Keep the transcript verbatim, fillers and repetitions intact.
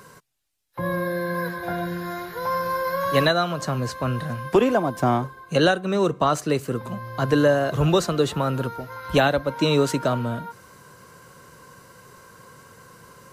என்னதான் மச்சான் மிஸ் பண்றேன். புரியல மச்சான். எல்லாருக்குமே ஒரு பாஸ்ட் லைஃப் இருக்கும். அதுல ரொம்ப சந்தோஷமா இருந்திருப்போம். யாரை பத்தியும் யோசிக்காம